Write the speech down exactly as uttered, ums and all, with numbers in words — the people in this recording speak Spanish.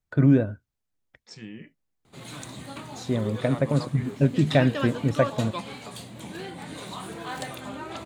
cruda. Sí, Sí, me encanta cómo se- picante, el picante, exactamente.